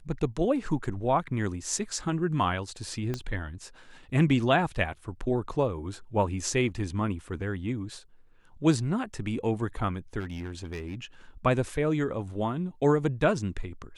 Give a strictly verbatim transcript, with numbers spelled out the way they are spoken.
But the boy who could walk nearly six hundred miles to see his parents and be laughed at for poor clothes while he saved his money for their use was not to be overcome at thirty years of age by the failure of one or of a dozen papers.